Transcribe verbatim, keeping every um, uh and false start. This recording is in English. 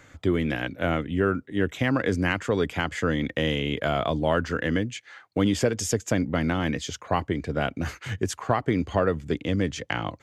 doing that. Uh, your your camera is naturally capturing a uh, a larger image. When you set it to sixteen by nine, it's just cropping to that. It's cropping part of the image out.